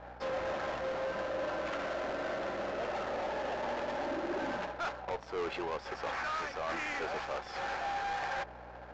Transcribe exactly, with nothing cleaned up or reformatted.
Also, he was his, his arm, his us.